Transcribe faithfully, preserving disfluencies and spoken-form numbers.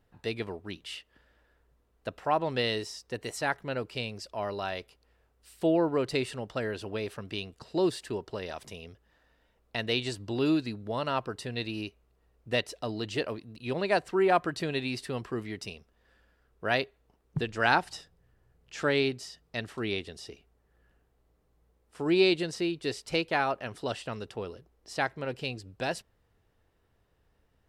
big of a reach. The problem is that the Sacramento Kings are like four rotational players away from being close to a playoff team, and they just blew the one opportunity that's a legit. You only got three opportunities to improve your team, right? The draft, trades, and free agency. Free agency, just take out and flush down the toilet. Sacramento Kings' best